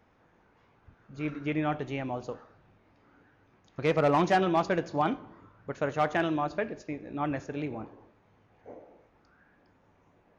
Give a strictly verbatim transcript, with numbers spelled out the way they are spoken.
G D zero to G M also. Okay, for a long channel MOSFET it's one, but for a short channel MOSFET it's not necessarily one.